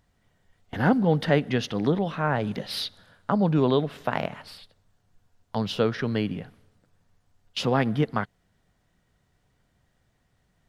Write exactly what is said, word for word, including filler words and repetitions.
And I'm going to take just a little hiatus. I'm going to do a little fast on social media so I can get my